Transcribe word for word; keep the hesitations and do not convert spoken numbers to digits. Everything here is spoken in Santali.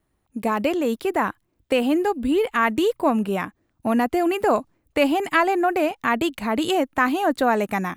ᱜᱟᱨᱰᱮ ᱞᱟᱹᱭ ᱠᱮᱫᱟ, ᱛᱮᱦᱮᱧ ᱫᱚ ᱵᱷᱤᱲ ᱟᱹᱰᱤ ᱠᱚᱢ ᱜᱮᱭᱟ ᱾ ᱚᱱᱟᱛᱮ ᱩᱱᱤ ᱫᱚ ᱛᱮᱦᱮᱧ ᱟᱞᱮ ᱱᱚᱸᱰᱮ ᱟᱹᱰᱤ ᱜᱷᱟᱹᱲᱤᱡ ᱮ ᱛᱟᱦᱮᱸ ᱚᱪᱚ ᱟᱞᱮ ᱠᱟᱱᱟ ᱾